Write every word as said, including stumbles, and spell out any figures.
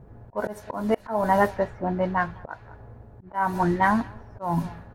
corresponde a una adaptación de náhuatl, Da-mo-nan-son.